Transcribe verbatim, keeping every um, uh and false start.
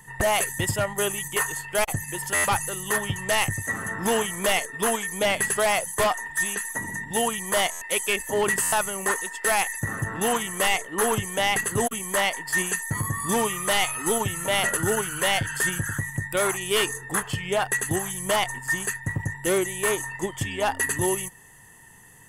Back, bitch, I'm really getting strapped. Bitch, I'm about to Louis Mac. Louis Mac, Louis Mac, strap up, G. Louis Mac, A K forty-seven with the strap. Louis Mac, Louis Mac, Louis Mac, G. Louis Mac, Louis Mac, Louis Mac, G. thirty-eight, Gucci up, Louis Mac, G. thirty-eight, Gucci up, Louis